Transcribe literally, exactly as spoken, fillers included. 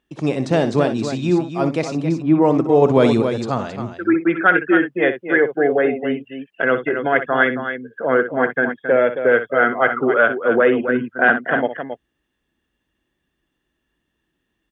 taking it in turns, weren't you? So you, I'm guessing you, you were on the board, were you, at the time? So we, we kind of did, you know, three or four ways each, and obviously it was my time, or it was my turn to surf, so um, I caught a, a wave and um, come off, come off.